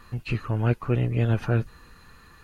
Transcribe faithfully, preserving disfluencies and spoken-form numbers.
که کمک کنیم یه نفر